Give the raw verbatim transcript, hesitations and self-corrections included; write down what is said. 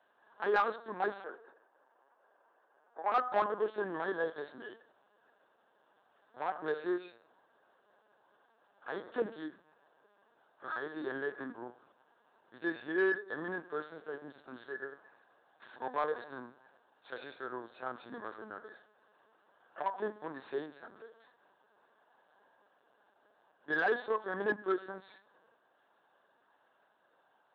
I asked myself, what contribution my life has made? What message I can give a highly enlightened group, which is here eminent persons like Mister Tulsisekhar, Gopalakrishnan, Shashi Swarup, Shyam Srinivasan and others, talking on the same subject. The lives of eminent persons